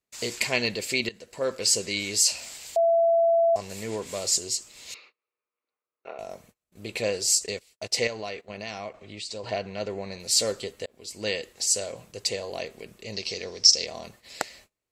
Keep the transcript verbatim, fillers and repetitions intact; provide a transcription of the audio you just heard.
it kind of defeated the purpose of these on the newer buses. Uh, because if a tail light went out, you still had another one in the circuit that was lit, so the tail light would indicator would stay on.